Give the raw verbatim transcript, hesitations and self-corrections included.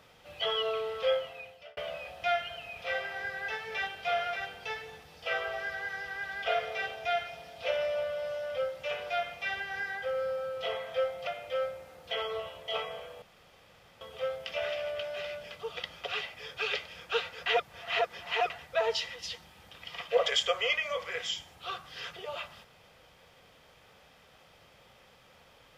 What is the meaning of this?